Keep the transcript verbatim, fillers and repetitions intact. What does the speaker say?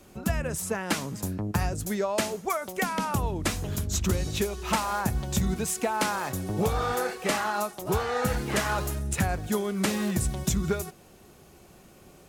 letter sounds as we all work out. Stretch up high to the sky. Work out, work out. Tap your knees to the